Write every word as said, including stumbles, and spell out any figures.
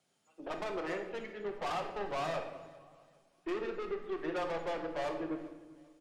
ਬਾਬਾ ਨਰੈਣ ਸਿੰਘ ਜੀ ਨੂੰ ਪਾਸ ਤੋਂ ਬਾਅਦ ਡੇਰੇ ਦੇ ਵਿੱਚ ਡੇਰਾ ਬਾਬਾ ਜਪਾਲ ਦੇ ਵਿੱਚ